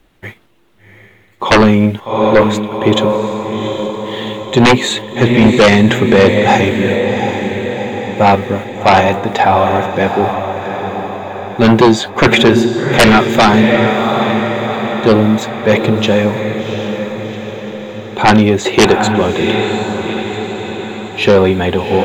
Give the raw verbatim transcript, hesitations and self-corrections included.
Colleen lost Peter. Denise has been banned for bad behaviour. Barbara fired the Tower of Babel. Linda's cricketers came out fine. Dylan's back in jail. Pania's head exploded. Shirley made a hawk.